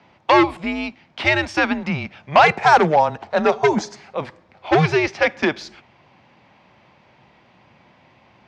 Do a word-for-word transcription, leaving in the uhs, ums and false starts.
of the Canon seven D, my Padawan and the host of Jose's Tech Tips.